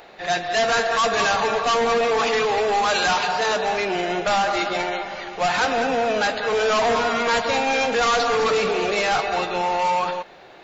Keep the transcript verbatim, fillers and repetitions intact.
كذبت قبلهم قوم نوح والأحزاب من بعدهم وهمت كل أمة برسولهم ليأخذوه